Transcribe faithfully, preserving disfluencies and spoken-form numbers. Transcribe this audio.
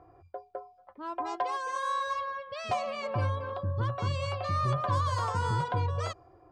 हम जानते तुम हमें ना